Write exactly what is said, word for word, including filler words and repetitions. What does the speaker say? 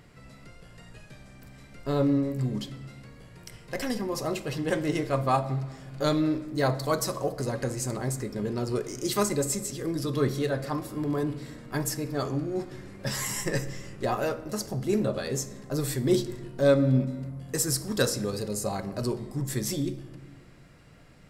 Ähm, gut. Da kann ich noch was ansprechen, während wir hier gerade warten. Ähm, ja, Troitz hat auch gesagt, dass ich sein Angstgegner bin. Also, ich weiß nicht, das zieht sich irgendwie so durch. Jeder Kampf im Moment, Angstgegner, uh. ja, äh, das Problem dabei ist, also für mich, ähm, es ist gut, dass die Leute das sagen. Also, gut für sie.